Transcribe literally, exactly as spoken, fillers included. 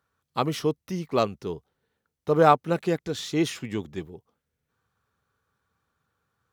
আমি সত্যিই ক্লান্ত, তবে আপনাকে একটা শেষ সুযোগ দেব।